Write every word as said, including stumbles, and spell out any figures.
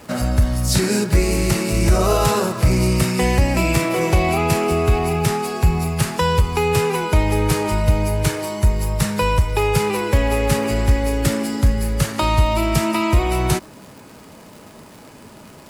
to be your people.